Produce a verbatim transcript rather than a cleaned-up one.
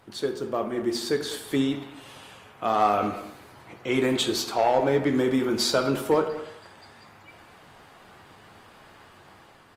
I'd say it's about maybe six feet, um, eight inches tall, maybe, maybe even seven foot.